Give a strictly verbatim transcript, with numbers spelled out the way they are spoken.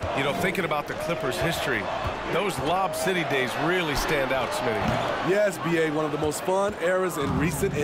You know, thinking about the Clippers' history, those Lob City days really stand out, Smitty. Yes, B A, one of the most fun eras in recent